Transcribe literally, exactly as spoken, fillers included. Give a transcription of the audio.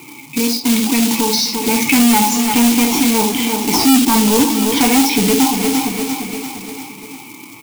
Los encuentros de escalas cantativo de son tango traversent le département.